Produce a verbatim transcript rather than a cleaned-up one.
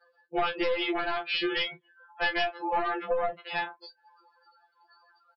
One day when out shooting, I met four dwarf cats.